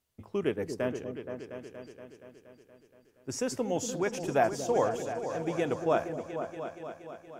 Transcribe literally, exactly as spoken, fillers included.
included extension. The system will switch to that source and begin to play.